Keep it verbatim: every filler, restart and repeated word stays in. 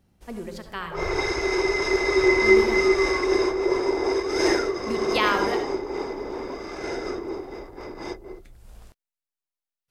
มาอยู่ราชการหยุดยาวด้วย